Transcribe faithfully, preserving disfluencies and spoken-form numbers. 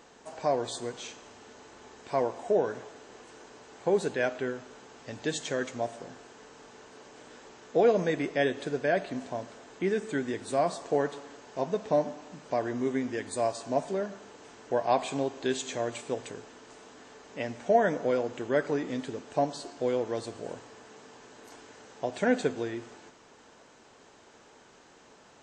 power switch, power cord, hose adapter, and discharge muffler. Oil may be added to the vacuum pump either through the exhaust port of the pump by removing the exhaust muffler or optional discharge filter, and pouring oil directly into the pump's oil reservoir. Alternatively,